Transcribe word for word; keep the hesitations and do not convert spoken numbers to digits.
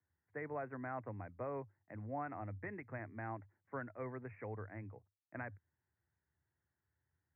stabilizer mount on my bow, and one on a bendy clamp mount for an over-the-shoulder angle. And I